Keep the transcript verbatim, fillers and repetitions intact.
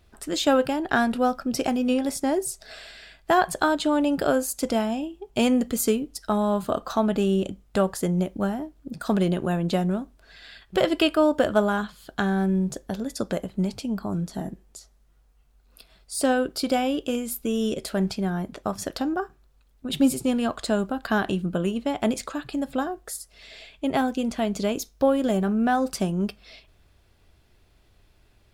to the show again, and welcome to any new listeners that are joining us today in the pursuit of comedy dogs in knitwear, comedy knitwear in general. A bit of a giggle, a bit of a laugh, and a little bit of knitting content. So today is the twenty-ninth of September, which means it's nearly October, can't even believe it, and it's cracking the flags. In Elgin Town today, it's boiling, I'm melting.